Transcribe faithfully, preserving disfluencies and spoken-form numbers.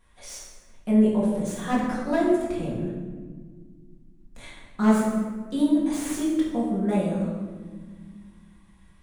in the office had clothed him as in a suit of mail.